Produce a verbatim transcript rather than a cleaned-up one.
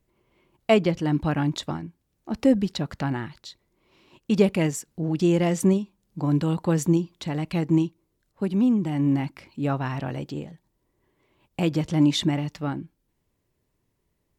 Egyetlen parancs van, a többi csak tanács. Igyekezz úgy érezni, gondolkozni, cselekedni, hogy mindennek javára legyél. Egyetlen ismeret van.